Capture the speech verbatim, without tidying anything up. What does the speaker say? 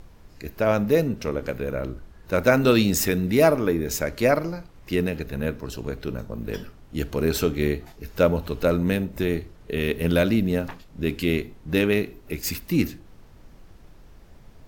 que estaban dentro de la catedral, tratando de incendiarla y de saquearla, tiene que tener, por supuesto, una condena. Y es por eso que estamos totalmente eh, en la línea de que debe existir